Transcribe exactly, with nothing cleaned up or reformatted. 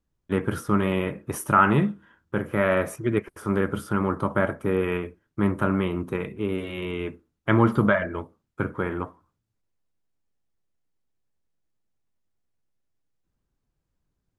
le persone estranee, perché si vede che sono delle persone molto aperte mentalmente e è molto bello per quello.